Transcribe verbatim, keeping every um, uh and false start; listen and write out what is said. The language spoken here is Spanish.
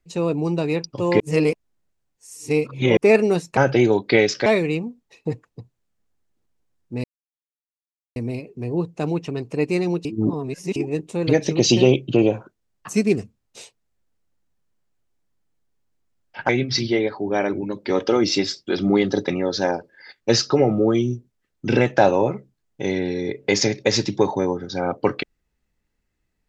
hecho, en mundo abierto, Ok. se le, se, Eh, Eterno ah, te digo que Sky. Skyrim, me, me, me gusta mucho, me entretiene muchísimo. me- sí, dentro de los Fíjate que sí, ya, shooters, ya, ya. sí, dime. Skyrim sí llegué a jugar alguno que otro y sí es, es muy entretenido. O sea, es como muy retador eh, ese, ese tipo de juegos. O sea, porque